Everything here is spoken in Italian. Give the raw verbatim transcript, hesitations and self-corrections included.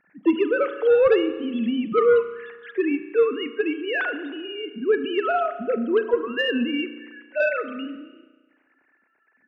di tirar fuori il libro scritto nei primi anni duemila da due colonnelli. Um,